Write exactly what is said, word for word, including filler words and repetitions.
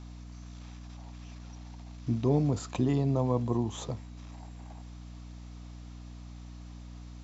дом из клееного бруса